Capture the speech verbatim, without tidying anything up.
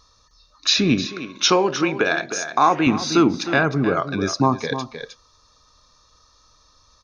Cheap, tawdry bags are being sold everywhere in this market.